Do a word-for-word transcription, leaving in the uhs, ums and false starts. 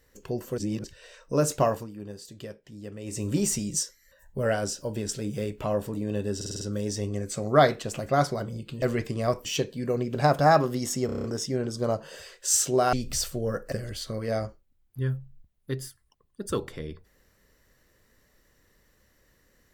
pulled for the less powerful units to get the amazing V Cs. Whereas, obviously, a powerful unit is, is amazing in its own right, just like last one. I mean, you can everything out. Shit, you don't even have to have a V C, and this unit is going to slap leaks for there. So, yeah. Yeah. It's it's okay.